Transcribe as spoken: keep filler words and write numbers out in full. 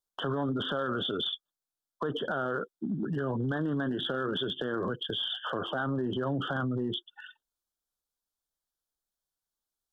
to run the services, which are, you know, many, many services there, which is for families, young families.